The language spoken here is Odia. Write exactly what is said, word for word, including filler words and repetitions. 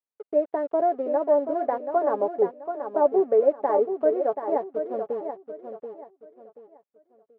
ସେ ତାଙ୍କର ଦୀନବନ୍ଧୁ ଡାକ ନାମକୁ ସବୁବେଳେ ତାରିଫ କରି ରଖି ଆସୁଛନ୍ତି।